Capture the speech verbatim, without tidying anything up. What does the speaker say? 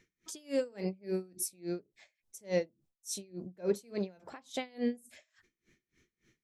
to and who to to to go to when you have questions.